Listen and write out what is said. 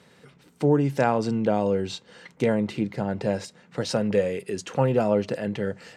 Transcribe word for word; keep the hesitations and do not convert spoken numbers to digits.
forty thousand dollars guaranteed contest for Sunday is twenty dollars to enter,